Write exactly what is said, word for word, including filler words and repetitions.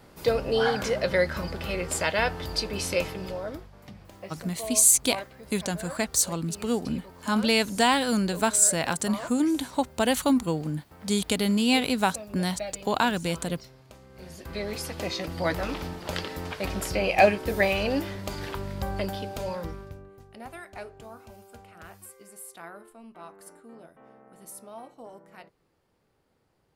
Don't need a very complicated setup to be safe and warm. Med fiske utanför Skeppsholmsbron. Han blev där under varse att en hund hoppade från bron, dykade ner i vattnet och arbetade. Very sufficient for them. They can stay out of the rain and keep warm. Another outdoor home for cats is a styrofoam box cooler with a small hole cut.